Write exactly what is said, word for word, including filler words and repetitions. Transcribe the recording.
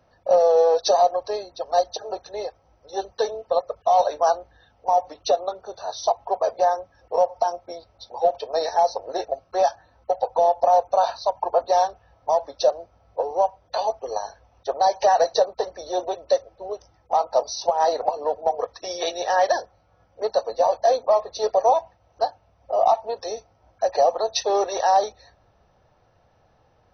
ច្រើននោះទេចំណែកចឹងដូចគ្នាយើងទិញផលិតផលអីវ៉ាន់មកពីចិនហ្នឹងគឺថាសពគ្រប់បែបយ៉ាងរាប់តាំងពីម្ហូបចំណីអាហារសម្លៀកបំពាក់ឧបករណ៍ប្រើប្រាស់សពគ្រប់បែបយ៉ាងមកពីចិនរាប់កោតដុល្លារចំណែកការដែលចិនទិញពីយើងវិញតិចតួចបានត្រឹមស្វាយរបស់លោកមុងរទ្ធីអីនេះឯងហ្នឹងមានតែប្រយោជន៍អីដល់ប្រជាពលរដ្ឋណាអត់មានទេហើយក្រៅពីនោះឈើនេះឯង